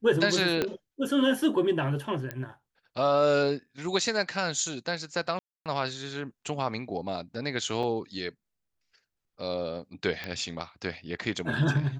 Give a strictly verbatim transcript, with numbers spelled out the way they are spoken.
为什么？但是魏松成是国民党的创始人呢、啊？呃，如果现在看是，但是在当时的话，其实是中华民国嘛，但那个时候也，呃，对，行吧，对，也可以这么理解。